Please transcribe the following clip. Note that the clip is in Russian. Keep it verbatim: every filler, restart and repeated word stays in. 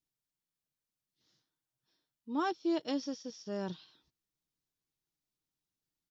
мафия ссср